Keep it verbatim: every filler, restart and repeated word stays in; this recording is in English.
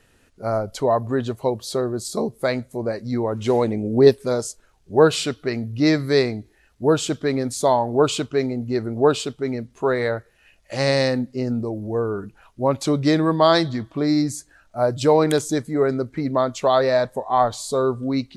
uh, to our Bridge of Hope service. So thankful that you are joining with us, worshiping, giving, worshiping in song, worshiping in giving, worshiping in prayer, and in the word. Want to again remind you, please uh, join us if you're in the Piedmont Triad for our Serve Week